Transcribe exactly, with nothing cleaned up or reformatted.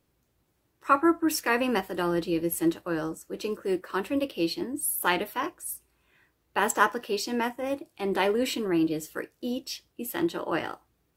Proper prescribing methodology of essential oils, which include contraindications, side effects, best application method, and dilution ranges for each essential oil.